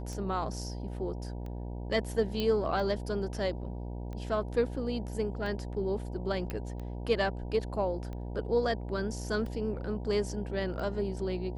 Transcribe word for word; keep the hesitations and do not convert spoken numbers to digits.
It's a mouse, he thought. That's the veal I left on the table. He felt fearfully disinclined to pull off the blanket, get up, get cold, but all at once something unpleasant ran over his leg